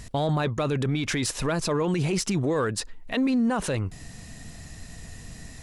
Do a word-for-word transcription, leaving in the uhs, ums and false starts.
All my brother Dimitri's threats are only hasty words and mean nothing.